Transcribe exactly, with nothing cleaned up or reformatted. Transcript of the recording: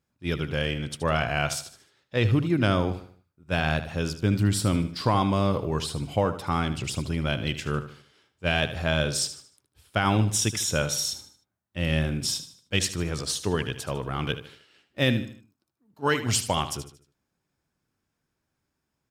the other day, and it's where I asked, hey, who do you know that has been through some trauma or some hard times or something of that nature that has found success and basically has a story to tell around it? And great responses.